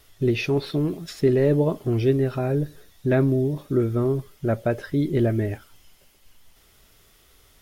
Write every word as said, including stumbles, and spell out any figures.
Les chansons célèbrent en général l'amour, le vin, la patrie et la mer.